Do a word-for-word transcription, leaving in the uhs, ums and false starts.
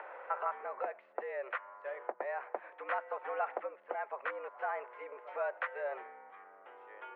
Rat nach Rückstehen. Ja, du machst auf null acht fünfzehn einfach minus eins sieben vierzehn.